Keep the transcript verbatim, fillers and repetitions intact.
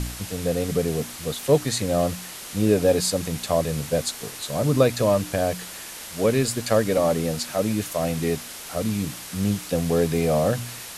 something that anybody was focusing on, neither that is something taught in the vet school. So I would like to unpack, what is the target audience? How do you find it? How do you meet them where they are?